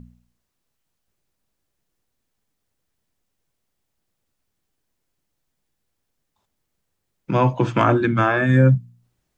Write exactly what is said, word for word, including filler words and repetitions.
موقف معلم معايا.